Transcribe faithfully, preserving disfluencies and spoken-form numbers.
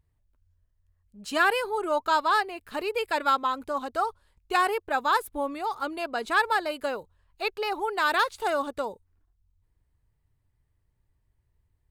જ્યારે હું રોકાવા અને ખરીદી કરવા માંગતો હતો ત્યારે પ્રવાસ ભોમિયો અમને બજારમાં લઈ ગયો એટલે હું નારાજ થયો હતો.